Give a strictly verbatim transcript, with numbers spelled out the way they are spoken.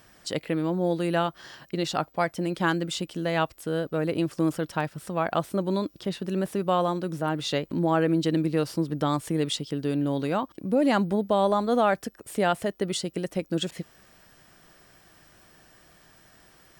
Ekrem İmamoğlu'yla yine işte AK Parti'nin kendi bir şekilde yaptığı böyle influencer tayfası var. Aslında bunun keşfedilmesi bir bağlamda güzel bir şey. Muharrem İnce'nin biliyorsunuz bir dansıyla bir şekilde ünlü oluyor. Böyle yani bu bağlamda da artık siyaset de bir şekilde teknoloji